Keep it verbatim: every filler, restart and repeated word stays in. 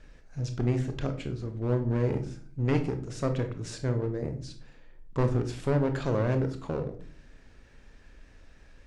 as beneath the touches of warm rays, naked the subject of the snow remains, both its former color and its cold.